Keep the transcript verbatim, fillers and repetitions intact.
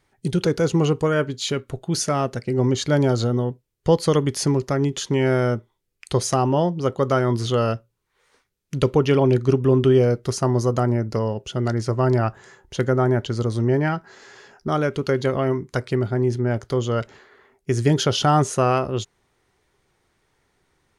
I tutaj też może pojawić się pokusa takiego myślenia, że no po co robić symultanicznie to samo, zakładając, że do podzielonych grup ląduje to samo zadanie do przeanalizowania, przegadania czy zrozumienia. No ale tutaj działają takie mechanizmy jak to, że jest większa szansa,